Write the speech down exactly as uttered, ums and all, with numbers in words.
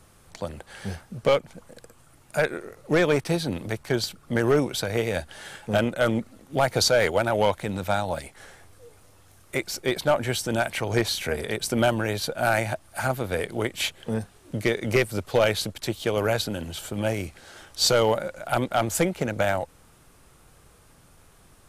Scotland. Yeah. But uh, really it isn't, because my roots are here. Yeah. And, and like I say, when I walk in the valley, it's, it's not just the natural history, it's the memories I ha have of it, which yeah. g give the place a particular resonance for me. So uh, I'm, I'm thinking about